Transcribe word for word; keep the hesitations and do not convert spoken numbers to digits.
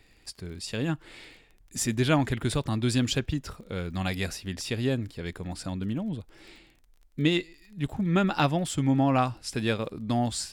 syrien. C'est déjà en quelque sorte un deuxième chapitre euh, dans la guerre civile syrienne qui avait commencé en deux mille onze. Mais du coup, même avant ce moment-là, c'est-à-dire dans